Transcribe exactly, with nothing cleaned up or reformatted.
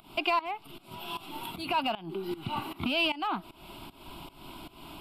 क्या है? टीकाकरण, यही है ना।